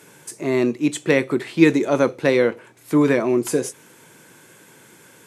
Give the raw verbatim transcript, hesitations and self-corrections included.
and each player could hear the other player through their own system.